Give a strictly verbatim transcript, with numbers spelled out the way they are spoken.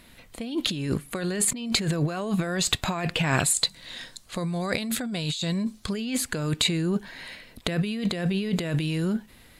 Thank you for listening to the Well-Versed podcast. For more information, please go to w w w